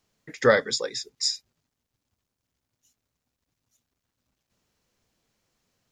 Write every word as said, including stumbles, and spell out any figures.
driver's license.